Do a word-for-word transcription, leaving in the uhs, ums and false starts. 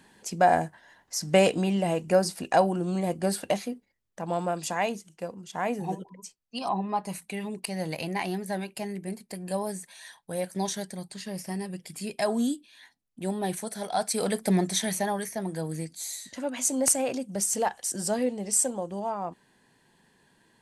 انت بقى سباق مين اللي هيتجوز في الاول ومين اللي هيتجوز في الاخر. طب ماما مش عايزه اتجوز، مش عايزه هم دلوقتي. دي هم تفكيرهم كده، لان ايام زمان كان البنت بتتجوز وهي اتناشر تلتاشر سنه بالكتير قوي. يوم ما يفوتها القطر يقولك تمنتاشر سنه ولسه ما اتجوزتش. مش عارفه، بحس الناس عقلت، بس لا، الظاهر ان لسه الموضوع